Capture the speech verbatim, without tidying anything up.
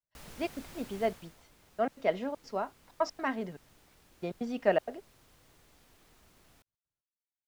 Vous écoutez l'épisode huit, dans lequel je reçois François-Marie Dru. Il est musicologue,